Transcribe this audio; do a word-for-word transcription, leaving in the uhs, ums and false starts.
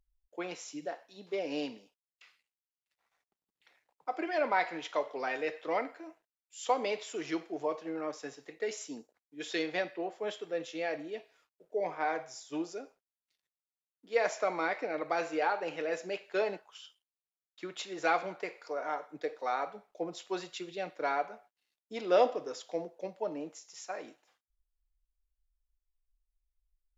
conhecida I B M. A primeira máquina de calcular eletrônica somente surgiu por volta de mil novecentos e trinta e cinco, e o seu inventor foi um estudante de engenharia, o Konrad Zuse, e esta máquina era baseada em relés mecânicos que utilizavam um teclado, um teclado como dispositivo de entrada e lâmpadas como componentes de saída.